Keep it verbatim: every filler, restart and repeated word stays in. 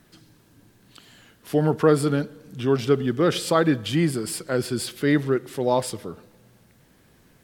Former President George W. Bush cited Jesus as his favorite philosopher.